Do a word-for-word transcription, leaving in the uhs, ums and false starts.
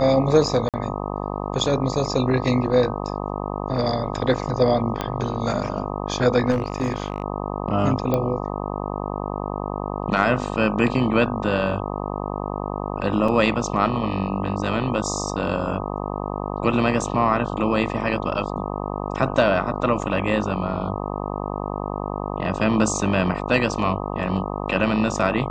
آه مسلسل يعني بشاهد مسلسل بريكنج باد. آه تعرفني طبعا بحب ال- الشهادة أجنبي كتير. اه. انت الأخبار؟ انا عارف بريكنج باد اللي هو ايه، بسمع عنه من من زمان، بس آه، كل ما اجي اسمعه عارف اللي هو ايه، في حاجة توقفني. حتى حتى لو في الاجازة ما يعني فاهم، بس ما محتاج اسمعه يعني من كلام الناس عليه.